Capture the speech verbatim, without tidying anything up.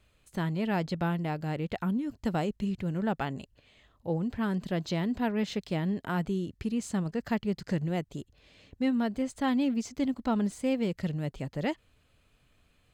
ස්ථානීය රාජ්‍ය භාණ්ඩාගාරයට අනුයුක්තවයි පිහිටුවනු ලබන්නේ. ඔවුන් ප්‍රාන්ත රජයන් පර්යේෂකයන් ආදී පිරිස් සමග කටයුතු කරනු ඇති. මෙම මධ්‍යස්ථානයේ විසි දෙනෙකු පමණ සේවය කරනු ඇති අතර